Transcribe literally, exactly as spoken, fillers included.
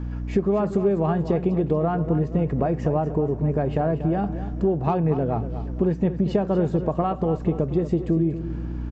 शुक्रवार सुबह वाहन चेकिंग के दौरान पुलिस ने एक बाइक सवार को रोकने का इशारा किया तो वो भागने लगा। पुलिस ने पीछा कर उसे पकड़ा तो उसके कब्जे से चोरी